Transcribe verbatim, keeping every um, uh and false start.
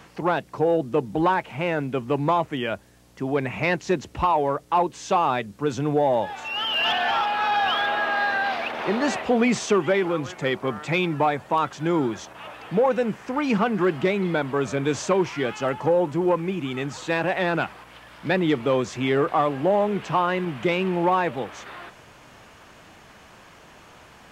threat called the Black Hand of the Mafia to enhance its power outside prison walls. In this police surveillance tape obtained by Fox News, more than three hundred gang members and associates are called to a meeting in Santa Ana. Many of those here are longtime gang rivals.